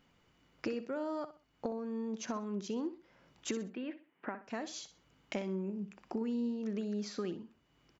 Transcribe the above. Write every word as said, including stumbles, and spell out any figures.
Gabriel On Chong-jin, Judith Prakash, and Gwee Li Sui.